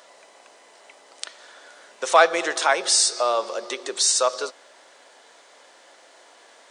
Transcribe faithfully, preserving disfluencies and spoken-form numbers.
The five major types of addictive substances.